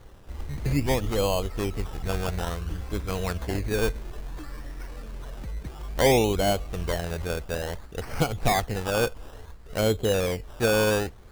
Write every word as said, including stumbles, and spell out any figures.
You won't heal, obviously, because no one, um, there's no one sees it. Oh, that's some damage right there. That's what I'm talking about. Okay, so